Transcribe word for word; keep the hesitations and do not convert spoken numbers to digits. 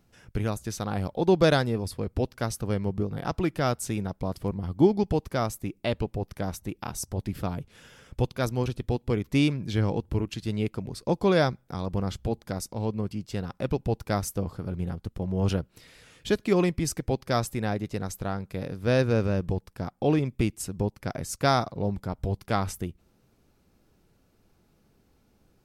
Prihláste sa na jeho odoberanie vo svojej podcastovej mobilnej aplikácii na platformách Google Podcasty, Apple Podcasty a Spotify. Podcast môžete podporiť tým, že ho odporúčite niekomu z okolia, alebo náš podcast ohodnotíte na Apple Podcastoch, veľmi nám to pomôže. Všetky olympijské podcasty nájdete na stránke w w w bodka olympic bodka es ka lomka podcasty.